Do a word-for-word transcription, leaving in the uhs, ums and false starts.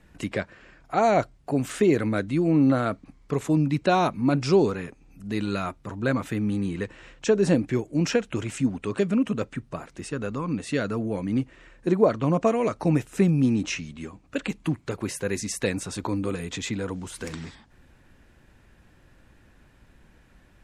a conferma di una profondità maggiore del problema femminile c'è ad esempio un certo rifiuto che è venuto da più parti, sia da donne sia da uomini, riguardo a una parola come femminicidio. Perché tutta questa resistenza, secondo lei, Cecilia Robustelli?